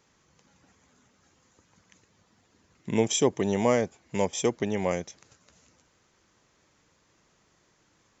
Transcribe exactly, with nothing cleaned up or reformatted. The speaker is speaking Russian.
ну все понимает но все понимает